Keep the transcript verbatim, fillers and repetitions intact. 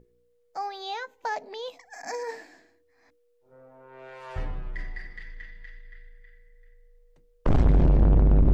Oh yeah, fuck me.